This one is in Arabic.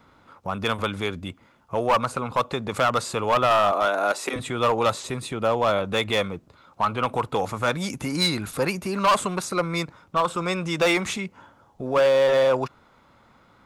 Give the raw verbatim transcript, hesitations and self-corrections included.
وعندنا فالفيردي. هو مثلا خط الدفاع بس الولا اسينسيو ده، ولا اسينسيو ده ده جامد، وعندنا كورتوا. ففريق تقيل، فريق تقيل. ناقصهم بس لما مين؟ ناقصه مندي ده يمشي و